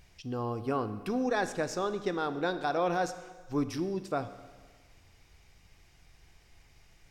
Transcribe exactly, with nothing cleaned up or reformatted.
آشنایان، دور از کسانی که معمولاً قرار هست وجود و